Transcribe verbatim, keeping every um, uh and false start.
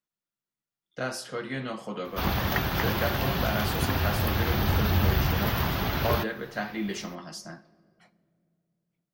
دستکاری ناخودآگاه: شرکت‌ها بر اساس تصاویر گفتگوهای شما قادر به تحلیل شما هستند.